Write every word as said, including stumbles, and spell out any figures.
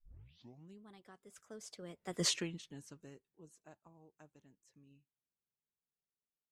Only when I got this close to it that the strangeness of it was at all evident to me.